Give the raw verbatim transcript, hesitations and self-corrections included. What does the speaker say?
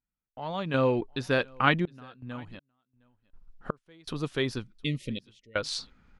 All I know is that I do not know him. Her face was a face of infinite distress.